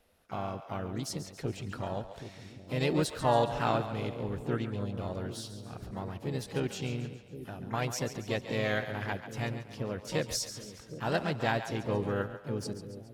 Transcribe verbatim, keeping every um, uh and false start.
of our recent coaching call, and it was called How I've Made Over thirty million dollars uh, from online fitness coaching, uh, mindset to get there, and I had ten killer tips. I let my dad take over. It was a